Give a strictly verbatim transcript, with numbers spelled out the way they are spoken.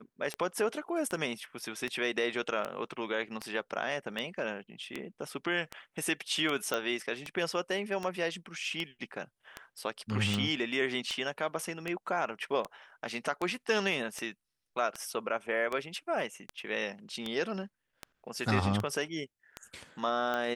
Mas pode ser outra coisa também. Tipo, se você tiver ideia de outra, outro lugar que não seja praia também, cara, a gente tá super receptivo dessa vez, cara. A gente pensou até em ver uma viagem pro Chile, cara. Só que pro Uhum. Chile, ali, Argentina, acaba sendo meio caro. Tipo, ó, a gente tá cogitando ainda. Se, claro, se sobrar verba, a gente vai. Se tiver dinheiro, né? Com certeza a gente Aham. consegue ir.